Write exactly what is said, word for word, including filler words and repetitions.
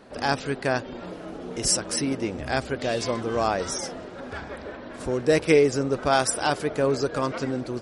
Africa is succeeding. Africa is on the rise. For decades in the past, Africa was a continent with